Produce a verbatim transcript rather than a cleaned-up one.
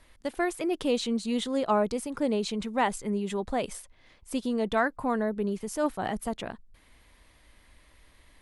The first indications usually are a disinclination to rest in the usual place, seeking a dark corner beneath a sofa, et cetera.